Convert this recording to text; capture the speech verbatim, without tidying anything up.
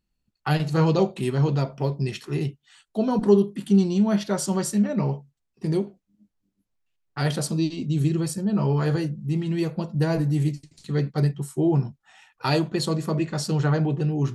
A gente vai rodar o quê? Vai rodar plot Nestlé. Como é um produto pequenininho, a extração vai ser menor, entendeu? A extração de, de vidro vai ser menor. Aí vai diminuir a quantidade de vidro que vai para dentro do forno. Aí o pessoal de fabricação já vai mudando os